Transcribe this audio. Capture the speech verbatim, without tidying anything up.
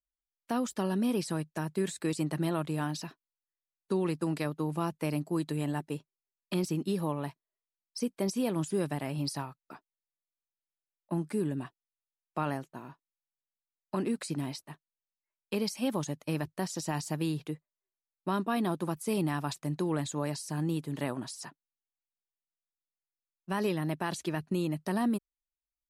Taustalla meri soittaa tyrskyisintä melodiaansa. Tuuli tunkeutuu vaatteiden kuitujen läpi, ensin iholle, sitten sielun syövereihin saakka. On kylmä, paleltaa. On yksinäistä. Edes hevoset eivät tässä säässä viihdy, vaan painautuvat seinää vasten tuulen suojassaan niityn reunassa. Välillä ne pärskivät niin, että lämmin